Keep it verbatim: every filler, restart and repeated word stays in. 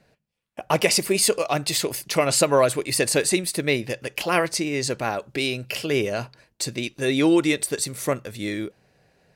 I guess if we sort of, I'm just sort of trying to summarise what you said. So it seems to me that, that clarity is about being clear to the, the audience that's in front of you